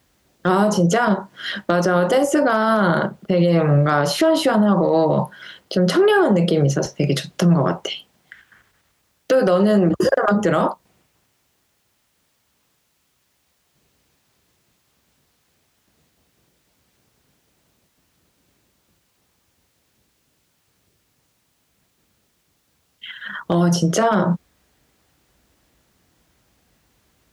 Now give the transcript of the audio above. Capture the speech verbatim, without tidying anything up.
아, 진짜? 맞아. 댄스가 되게 뭔가 시원시원하고 좀 청량한 느낌이 있어서 되게 좋던 것 같아. 또 너는 무슨 음악 들어? 어, 진짜?